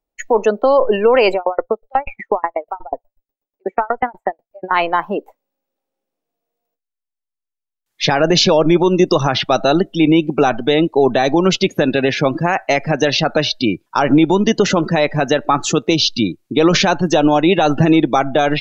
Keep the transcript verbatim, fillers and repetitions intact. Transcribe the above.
পর্যন্ত লড়ে যাওয়ার প্রত্যয় শিশু আয়নের বাবার। আরো জানাচ্ছেন এনআই নাহিদ। সারা দেশে অনিবন্ধিত হাসপাতাল, ক্লিনিক, ব্লাড ব্যাংক ও ডায়াগনস্টিক সেন্টারের সংখ্যা এক হাজার সাতাশটি আর নিবন্ধিত সংখ্যা এক হাজার পাঁচশো তেইশটি। গেল সাত জানুয়ারি রাজধানীর বাড্ডার